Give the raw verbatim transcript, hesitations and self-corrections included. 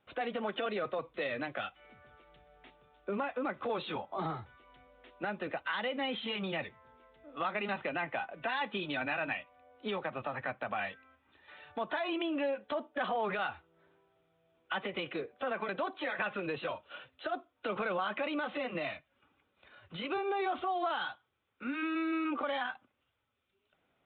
ふたりとも距離を取って、なんか、うま、うまく攻守を、うん、なんというか荒れない試合になる。わかりますか？なんか、ダーティーにはならない。井岡と戦った場合。もうタイミング取った方が、当てていく。ただこれどっちが勝つんでしょう？ちょっとこれわかりませんね。自分の予想は、うーん、これ、